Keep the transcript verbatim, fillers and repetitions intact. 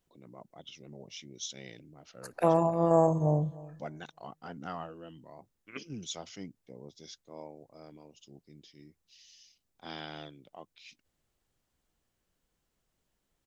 about. I just remember what she was saying, my therapist. Oh. But now, I now I remember. So I think there was this girl um I was talking to, and I